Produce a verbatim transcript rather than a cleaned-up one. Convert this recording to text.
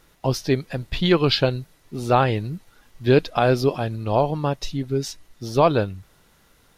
Aus dem empirischen „Sein“ wird also ein normatives „Sollen“.